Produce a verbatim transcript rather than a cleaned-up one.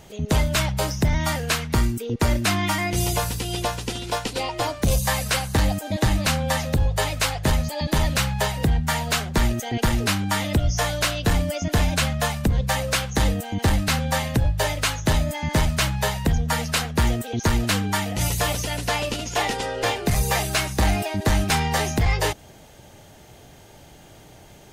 tinggal gak usah dipertani. Ya oke aja kalau udah gak mau langsung aja kamu salam lama. Kenapa lo pakai cara gitu? Aduh sorry gue santai aja. Mau cuek silakan, mau pergi silakan. Langsung terus pulang aja biar semua ini berakhir sampai di sana. Memang saya sayang gak usah di